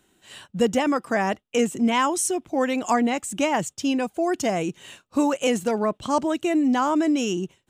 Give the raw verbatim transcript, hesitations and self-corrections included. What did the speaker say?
The Democrat is now supporting our next guest, Tina Forte, who is the Republican nominee